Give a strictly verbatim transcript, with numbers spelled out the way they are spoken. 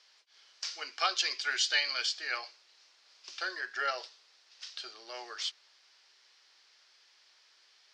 When punching through stainless steel, turn your drill to the lower speed.